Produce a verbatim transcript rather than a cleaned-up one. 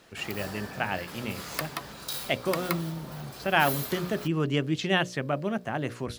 riuscire ad entrare in essa. Ecco, um, sarà un tentativo di avvicinarsi a Babbo Natale e forse